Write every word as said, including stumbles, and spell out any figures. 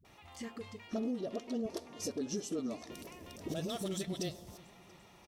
C'est à côté. Ah bon, il n'y a pas de prénom. Il s'appelle juste Leblanc. Maintenant, il faut nous écouter.